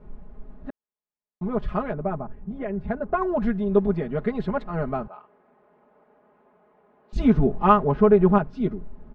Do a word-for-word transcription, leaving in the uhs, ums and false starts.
我们有长远的办法，眼前的当务之急你都不解决，给你什么长远办法？记住啊，我说这句话，记住。